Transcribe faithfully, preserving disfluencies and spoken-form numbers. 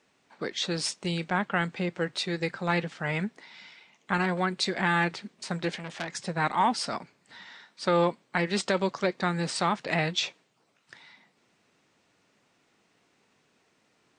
which is the background paper to the Kaleidoframe, and I want to add some different effects to that also. So I just double clicked on this soft edge,